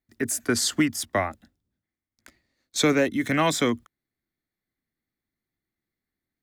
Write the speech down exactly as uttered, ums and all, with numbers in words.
it's the sweet spot. So that you can also